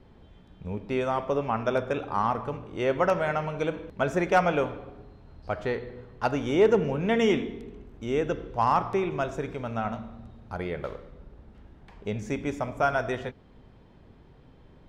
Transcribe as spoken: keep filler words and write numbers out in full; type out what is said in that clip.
നൂറ്റി നാൽപ്പത് മണ്ഡലത്തിൽ ആർക്കും എവിടെ വേണമെങ്കിലും മത്സരിക്കാമല്ലോ. പക്ഷേ അത് ഏത് മുന്നണിയിൽ ഏത് പാർട്ടിയിൽ മത്സരിക്കുമെന്നാണ് അറിയേണ്ടത്. എൻ സി പി സംസ്ഥാന അധ്യക്ഷൻ